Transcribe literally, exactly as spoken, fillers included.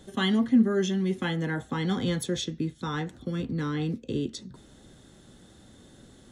Final conversion, we find that our final answer should be five point nine eight